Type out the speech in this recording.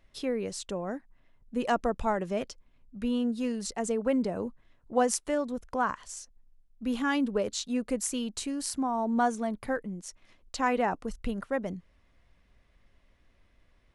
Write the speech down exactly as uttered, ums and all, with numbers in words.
curious door, the upper part of it, being used as a window, was filled with glass, behind which you could see two small muslin curtains tied up with pink ribbon.